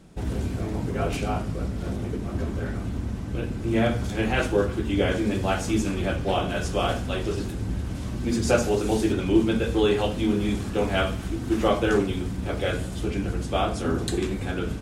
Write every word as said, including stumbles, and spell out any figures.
I don't know if we got a shot, but I think it might up there now. But yeah, and it has worked with you guys. I think last season you had Plot in that spot. Like, was it be successful? Is it mostly the movement that really helped you when you don't have Kucherov there, when you have guys switching different spots, or what do you think kind of?